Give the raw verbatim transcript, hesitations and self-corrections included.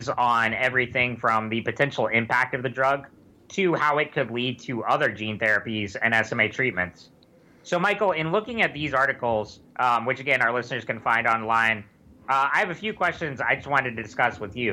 on everything from the potential impact of the drug to how it could lead to other gene therapies and S M A treatments. So, Michael, in looking at these articles, um, which, again, our listeners can find online, uh, I have a few questions I just wanted to discuss with you.